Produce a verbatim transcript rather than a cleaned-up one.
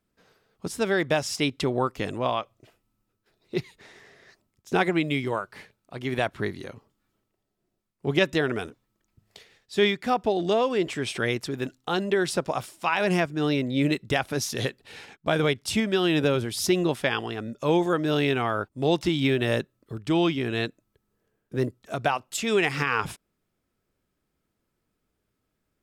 What's the very best state to work in? Well, it's not going to be New York. I'll give you that preview. We'll get there in a minute. So you couple low interest rates with an undersupply, a five and a half million unit deficit. By the way, two million of those are single family. Over a million are multi-unit or dual unit. And then about two and a half